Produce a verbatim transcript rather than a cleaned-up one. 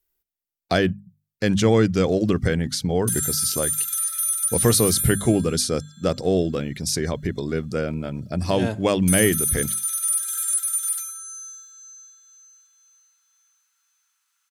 I enjoyed the older paintings more because it's like, well, first of all, it's pretty cool that it's that, that old and you can see how people lived then and, and how yeah. well made the paint.